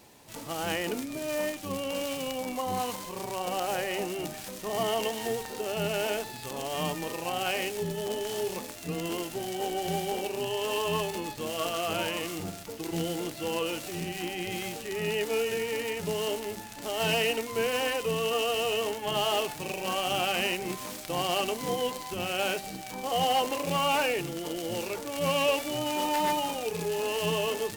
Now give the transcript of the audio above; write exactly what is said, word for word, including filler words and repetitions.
Ein Mädel mal frein, dann muss es am Rhein geboren sein. Drum sollt ich im Leben ein Mädel mal frein, dann muss es am Rhein geboren sein.